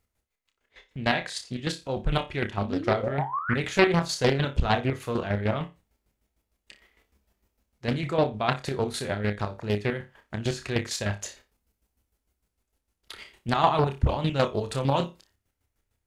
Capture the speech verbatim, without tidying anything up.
Next, you just open up your tablet driver. Make sure you have save and applied your full area. Then you go back to O S U area calculator and just click set. Now I would put on the auto mod